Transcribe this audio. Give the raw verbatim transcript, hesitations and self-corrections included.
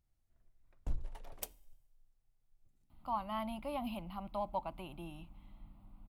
ก่อนหน้านี้ก็ยังเห็นทำตัวปกติดี